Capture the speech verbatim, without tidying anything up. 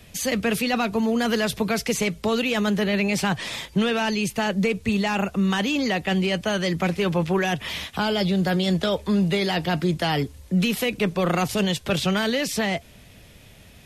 se perfilaba como una de las pocas que se podría mantener en esa nueva lista de Pilar Marín, la candidata del Partido Popular al Ayuntamiento de la capital. Dice que por razones personales... Eh,